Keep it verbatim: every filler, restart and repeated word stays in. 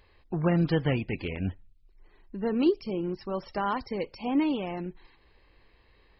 When do they begin? The meetings will start at ten a m